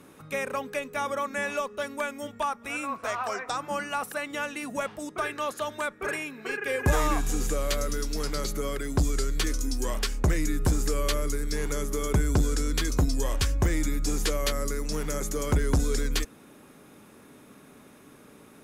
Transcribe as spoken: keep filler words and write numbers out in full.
Que ronquen cabrones, los tengo en un patín. Te cortamos la señal, hijo de puta, y no somos sprint. Made it to the island when I started with a nickel rock. Made it to the island and I started with a nickel rock. Made it to the island when I started with a nickel